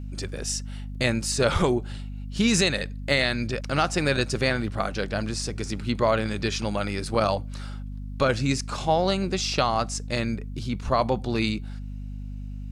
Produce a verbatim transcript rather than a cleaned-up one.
to this. And so he's in it. And I'm not saying that it's a vanity project. I'm just saying because he brought in additional money as well. But he's calling the shots, and he probably